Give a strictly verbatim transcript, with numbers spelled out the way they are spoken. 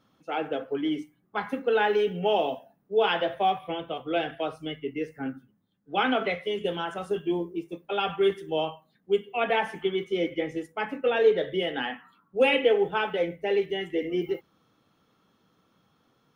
the police, particularly more who are at the forefront of law enforcement in this country. One of the things they must also do is to collaborate more with other security agencies, particularly the B N I, where they will have the intelligence they need